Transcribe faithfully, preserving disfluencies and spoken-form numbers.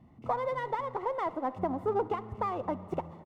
これでな誰か変なやつが来てもすぐ虐待、あ違う